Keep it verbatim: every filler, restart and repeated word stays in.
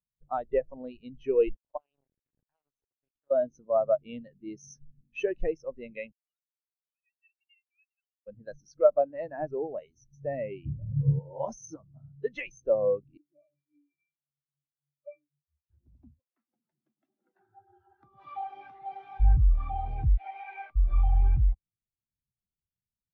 I definitely enjoyed playing Survivor in this showcase of the endgame. And hit that subscribe button, and as always, stay awesome. The Jace Dog.